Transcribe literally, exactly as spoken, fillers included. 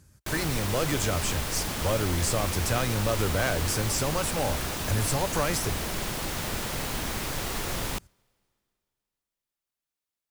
Premium luggage options, buttery soft Italian leather bags, and so much more. And it's all priced at